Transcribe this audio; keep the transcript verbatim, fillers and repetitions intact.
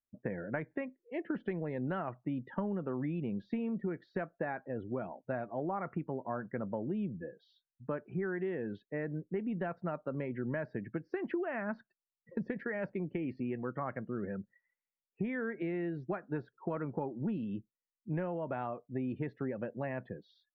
there. And I think, interestingly enough, the tone of the reading seemed to accept that as well, that a lot of people aren't going to believe this. But here it is, and maybe that's not the major message. But since you asked, since you're asking Casey and we're talking through him, here is what this quote-unquote we know about the history of Atlantis.